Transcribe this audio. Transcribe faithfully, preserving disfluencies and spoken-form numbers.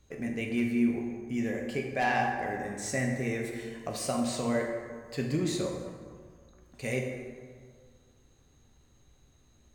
I mean, they give you either a kickback or an incentive of some sort to do so. Okay?